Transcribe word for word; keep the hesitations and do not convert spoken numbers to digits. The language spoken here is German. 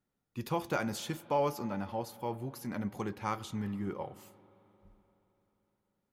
Die Tochter eines Schiffbauers und einer Hausfrau wuchs in einem proletarischen Milieu auf.